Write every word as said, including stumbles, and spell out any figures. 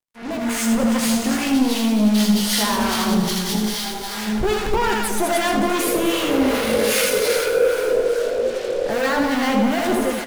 Mixed with the strange sound. Reports of an ugly scene around the magnificent